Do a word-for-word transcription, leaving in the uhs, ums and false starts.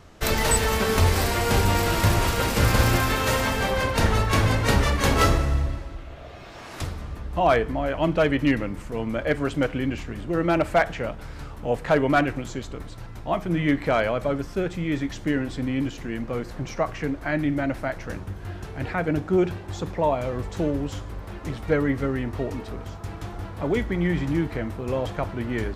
Hi, my, I'm David Newman from Everest Metal Industries. We're a manufacturer of cable management systems. I'm from the U K. I have over thirty years experience in the industry in both construction and in manufacturing. And having a good supplier of tools is very, very important to us. And we've been using U-Chem for the last couple of years.